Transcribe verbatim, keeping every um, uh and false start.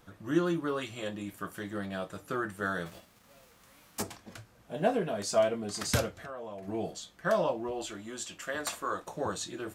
Really, really handy for figuring out the third variable. Another nice item is a set of parallel rules. Parallel rules are used to transfer a course either